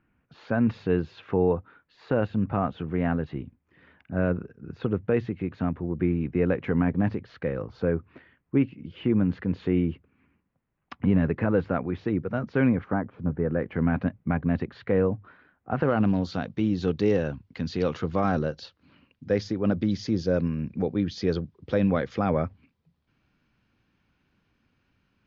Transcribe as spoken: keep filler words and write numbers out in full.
senses for certain parts of reality. Uh, the sort of basic example would be the electromagnetic scale. So we humans can see, you know, the colors that we see, but that's only a fraction of the electromagnetic scale. Other animals like bees or deer can see ultraviolet. They see, when a bee sees um, what we see as a plain white flower,